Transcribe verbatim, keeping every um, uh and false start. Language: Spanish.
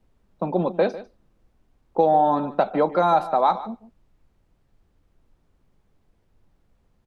son como test, con tapioca hasta abajo.